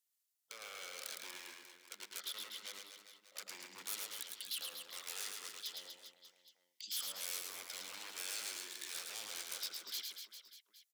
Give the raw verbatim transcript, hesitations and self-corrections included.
euh, à, des, à des personnes, au final, à des modèles en fait, qui sont pareils, quoi, qui sont, qui sont euh, volontairement irréels, et, et avant on n'avait pas ça, c'est possible.